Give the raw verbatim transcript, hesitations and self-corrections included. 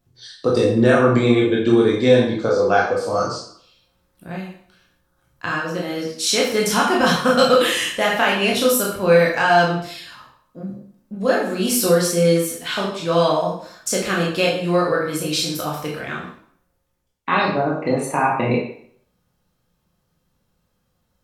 but then never being able to do it again because of lack of funds. Right. I was going to shift and talk about that financial support. Um, what resources helped y'all to kind of get your organizations off the ground? I love this topic.